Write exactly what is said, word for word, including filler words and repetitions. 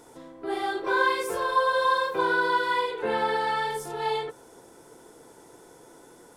Will my soul find rest when